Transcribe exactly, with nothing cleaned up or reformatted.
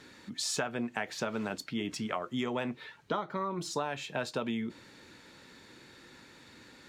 seven x seven, that's P A T R E O N dot com slash S W.